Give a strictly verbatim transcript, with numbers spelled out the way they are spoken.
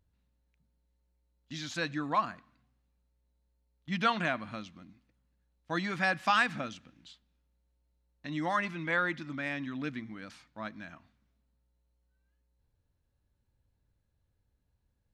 Jesus said, you're right. You don't have a husband, for you have had five husbands, and you aren't even married to the man you're living with right now.